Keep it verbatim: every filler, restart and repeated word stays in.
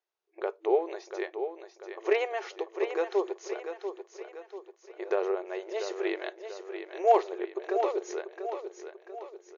готовности, готовности. Время, чтобы подготовиться. подготовиться. И даже найдись время, можно ли подготовиться.